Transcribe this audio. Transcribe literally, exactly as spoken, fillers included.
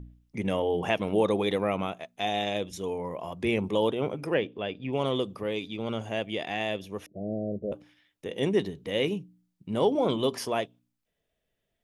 you know, having water weight around my abs or uh, being bloated. uh, Great. Like you want to look great. You want to have your abs refined. But at the end of the day, no one looks like